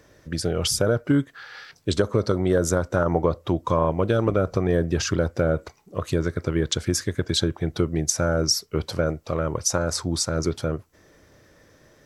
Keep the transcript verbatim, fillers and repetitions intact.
bizonyos szerepük, és gyakorlatilag mi ezzel támogattuk a Magyar Madártani Egyesületet, aki ezeket a vércsefészkeket, és egyébként több mint százötven talán, vagy százhúsz-százötven